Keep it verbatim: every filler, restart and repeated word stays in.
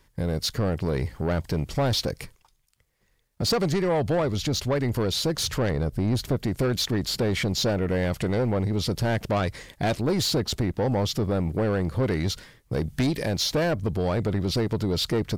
and it's currently wrapped in plastic. A seventeen-year-old boy was just waiting for a six train at the East fifty-third Street station Saturday afternoon when he was attacked by at least six people, most of them wearing hoodies. They beat and stabbed the boy, but he was able to escape to